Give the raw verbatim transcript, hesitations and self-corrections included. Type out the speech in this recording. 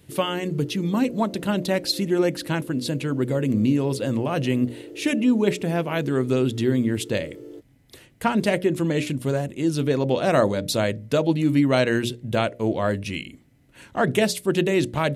Fine, but you might want to contact Cedar Lakes Conference Center regarding meals and lodging should you wish to have either of those during your stay. Contact information for that is available at our website, w v riders dot org. Our guest for today's podcast